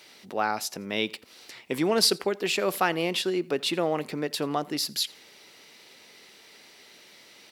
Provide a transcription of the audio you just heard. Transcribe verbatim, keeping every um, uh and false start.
blast to make. If you want to support the show financially, but you don't want to commit to a monthly subscription,